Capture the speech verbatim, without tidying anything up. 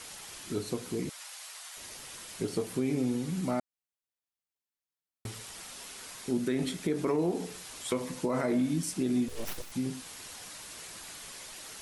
Eu só fui. Eu só fui um, mas o dente quebrou, só ficou a raiz e ele